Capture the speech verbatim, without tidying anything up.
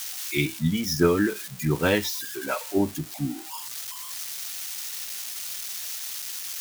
et l'isole du reste de la haute cour.